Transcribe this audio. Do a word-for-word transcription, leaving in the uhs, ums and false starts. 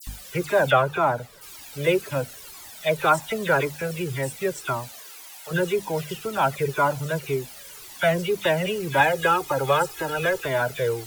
ਇੱਕ ਅਦਾਕਾਰ, ਲੇਖਕ, ऐं कास्टिंग डायरेक्टर जी हैसियत सां हुन जी कोशिशुनि आख़िरकार हुन खे पंहिंजी पहिरीं हिदायत ॾांहुं परवाज़ करण लाइ तयारु कयो।